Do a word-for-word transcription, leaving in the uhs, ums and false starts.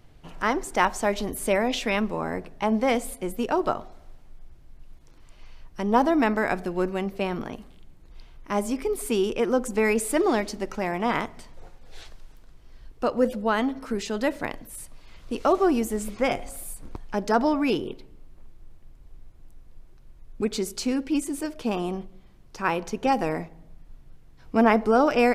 I'm Staff Sergeant Sarah Schramborg, and this is the oboe, another member of the woodwind family. As you can see, it looks very similar to the clarinet, but with one crucial difference. The oboe uses this, a double reed, which is two pieces of cane tied together. When I blow air